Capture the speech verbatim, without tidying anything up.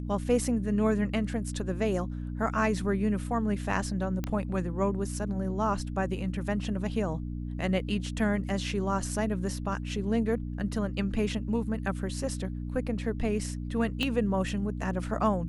While facing the northern entrance to the Vale, her eyes were uniformly fastened on the point where the road was suddenly lost by the intervention of a hill, and at each turn as she lost sight of the spot she lingered until an impatient movement of her sister quickened her pace to an even motion with that of her own.